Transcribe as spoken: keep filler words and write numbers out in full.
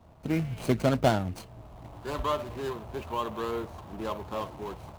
six hundred pounds. Dan Broderick here with the Fish Water Bros and Diablo Power Sports.